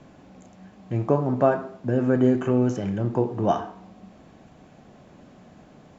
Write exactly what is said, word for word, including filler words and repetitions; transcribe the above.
Lengkong Empat Belvedere Close and Lengkok Dua